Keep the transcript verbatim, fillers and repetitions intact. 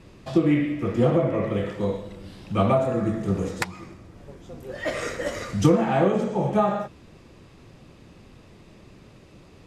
वास्तविक प्रत्याह्वान एक बाबाकर मित्र बस जड़े आयोजक हठात